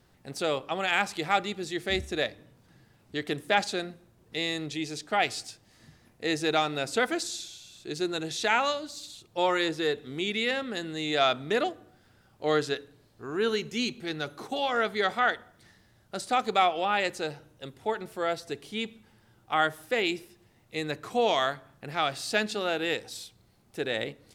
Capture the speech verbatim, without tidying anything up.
And so I want to ask you, how deep is your faith today? Your confession in Jesus Christ. Is it on the surface? Is it in the shallows? Or is it medium in the uh, middle? Or is it really deep in the core of your heart? Let's talk about why it's uh, important for us to keep our faith in the core and how essential that is today.